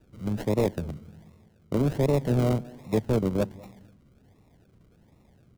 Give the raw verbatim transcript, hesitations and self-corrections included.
من شروطها، ومن شروطها دخول الوقت.